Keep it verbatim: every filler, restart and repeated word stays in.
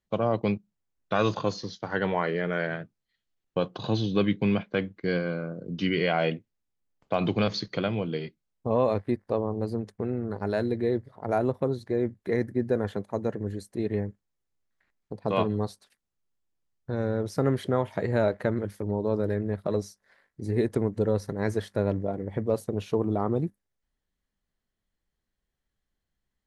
صراحة كنت عايز أتخصص في حاجة معينة يعني. فالتخصص ده بيكون محتاج جي بي اي عالي. انتوا عندكم نفس الكلام ولا ايه؟ اه اكيد طبعا لازم تكون على الاقل جايب على الاقل خالص جايب جيد جدا عشان تحضر ماجستير يعني، عشان تحضر صح. الماستر. أه بس انا مش ناوي الحقيقه اكمل في الموضوع ده لاني خلاص زهقت من الدراسه. انا عايز اشتغل بقى، انا بحب اصلا الشغل العملي.